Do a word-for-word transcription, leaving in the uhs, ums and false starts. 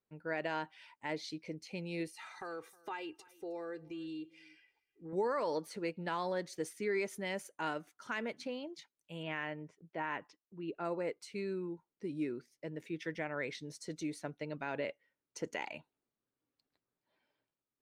Greta as she continues her fight for the world to acknowledge the seriousness of climate change, and that we owe it to the youth and the future generations to do something about it today.